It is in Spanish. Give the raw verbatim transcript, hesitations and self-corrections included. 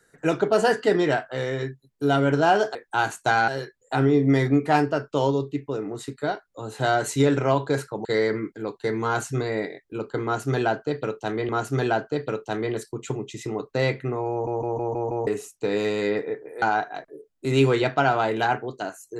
Lo que pasa es que, mira, eh, la verdad, hasta a mí me encanta todo tipo de música. O sea, sí el rock es como que lo que más me, lo que más me late, pero también más me late, pero también escucho muchísimo techno, este, ah, y digo, ya para bailar, putas,